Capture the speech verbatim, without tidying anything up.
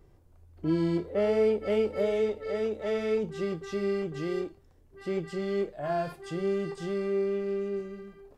E A A A A A G G G G G F G G.